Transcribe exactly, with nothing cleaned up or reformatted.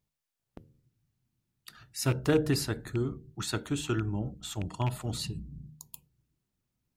Sa tête et sa queue, ou sa queue seulement, sont brun foncé.